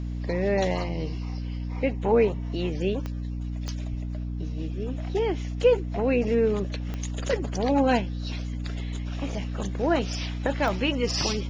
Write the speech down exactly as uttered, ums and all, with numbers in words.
Good. Good boy. Easy. Easy. Yes. Good boy, Luke. Good boy. Yes. He's a good boy. Look how big this boy is.